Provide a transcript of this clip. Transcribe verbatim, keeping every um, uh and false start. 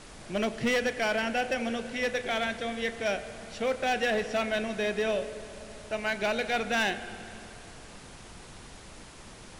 ਮਨੁੱਖੀ ਅਧਿਕਾਰਾਂ ਦਾ, ਤੇ ਮਨੁੱਖੀ ਅਧਿਕਾਰਾਂ 'ਚੋਂ ਵੀ ਇੱਕ ਛੋਟਾ ਜਿਹਾ ਹਿੱਸਾ ਮੈਨੂੰ ਦੇ ਦਿਓ ਤਾਂ ਮੈਂ ਗੱਲ ਕਰਦਾ